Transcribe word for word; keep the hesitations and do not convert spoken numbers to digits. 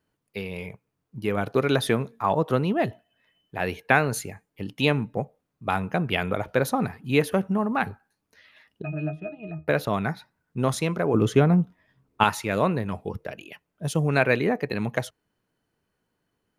eh, llevar tu relación a otro nivel. La distancia, el tiempo van cambiando a las personas y eso es normal. Las relaciones y las personas no siempre evolucionan hacia donde nos gustaría. Eso es una realidad que tenemos que asumir.